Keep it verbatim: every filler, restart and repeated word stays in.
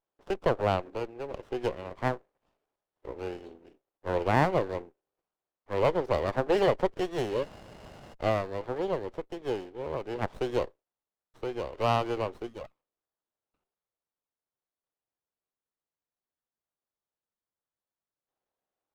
tiếp tục làm bên cái mảng xây dựng là không. Bởi vì hồi đó là mình hồi đó thực sự là không biết là thích cái gì á, à, mình không biết là mình thích cái gì, đó là đi học xây dựng, xây dựng ra đi làm xây dựng.